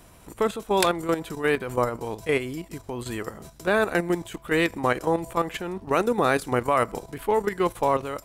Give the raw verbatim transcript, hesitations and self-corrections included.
First of all, I'm going to create a variable a equals zero. Then I'm going to create my own function, randomize my variable. Before we go further,